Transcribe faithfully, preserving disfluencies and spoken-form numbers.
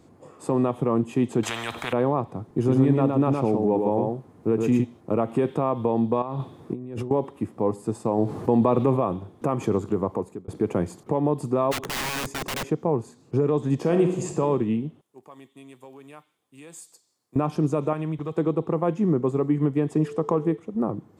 są na froncie i codziennie odpierają atak. I że nie nad naszą głową leci rakieta, bomba i nie żłobki w Polsce są bombardowane. Tam się rozgrywa polskie bezpieczeństwo. Pomoc dla Ukrainy jest w interesie Polski. Że rozliczenie historii, upamiętnienie Wołynia jest naszym zadaniem i do tego doprowadzimy, bo zrobiliśmy więcej niż ktokolwiek przed nami.